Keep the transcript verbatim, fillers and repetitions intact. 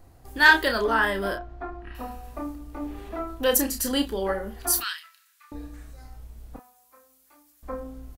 Not gonna lie, but that's into Talipo, or it's fine.